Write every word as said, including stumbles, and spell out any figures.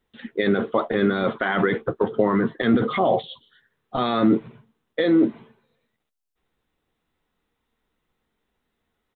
in the in the fabric, the performance, and the cost. Um, and